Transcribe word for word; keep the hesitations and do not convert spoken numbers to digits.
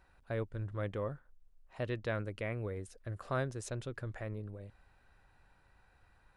I opened my door, headed down the gangways, and climbed the central companionway.